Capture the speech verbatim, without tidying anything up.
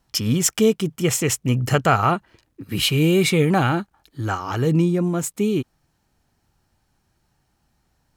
Cheesecake इत्यस्य स्निग्धता विशेषेण लालनीयम् अस्ति।